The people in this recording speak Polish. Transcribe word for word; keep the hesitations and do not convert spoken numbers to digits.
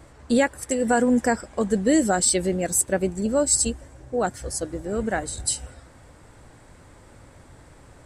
Jak w tych warunkach odbywa się wymiar sprawiedliwości, łatwo sobie wyobrazić.